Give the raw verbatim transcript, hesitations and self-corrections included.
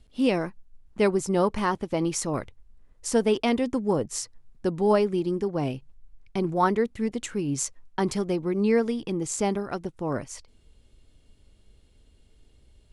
Here, there was no path of any sort, so they entered the woods, the boy leading the way, and wandered through the trees until they were nearly in the center of the forest.